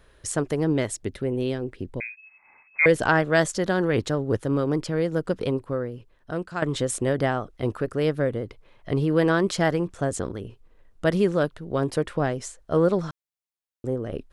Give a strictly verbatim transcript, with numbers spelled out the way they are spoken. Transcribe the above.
Something amiss between the young people. His eye rested on Rachel with a momentary look of inquiry, unconscious no doubt, and quickly averted, and he went on chatting pleasantly. But he looked, once or twice, a little late.